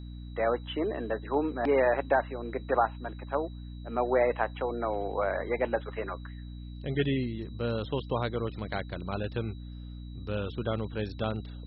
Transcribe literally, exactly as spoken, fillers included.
ዳዮችን እንደዚሁም የህዳሴውን ግድብ አስመልክተው መወያየታቸውን ነው የገለጹት። ሄኖክ እንግዲህ በሶስቱ ሀገሮች መካከል ማለትም በሱዳኑ ፕሬዝዳንት